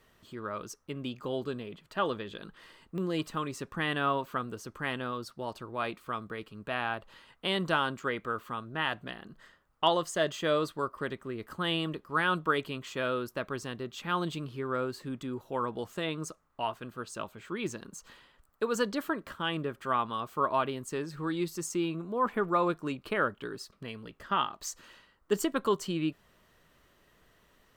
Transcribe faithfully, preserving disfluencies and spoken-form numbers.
heroes in the golden age of television, namely Tony Soprano from The Sopranos, Walter White from Breaking Bad, and Don Draper from Mad Men. All of said shows were critically acclaimed, groundbreaking shows that presented challenging heroes who do horrible things, often for selfish reasons. It was a different kind of drama for audiences who were used to seeing more heroic lead characters, namely cops. The typical T V